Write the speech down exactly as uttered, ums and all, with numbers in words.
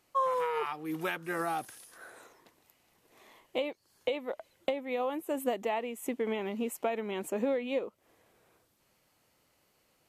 Ah, we webbed her up. A Avery, Avery Owen says that Daddy's Superman and he's Spider-Man, so who are you?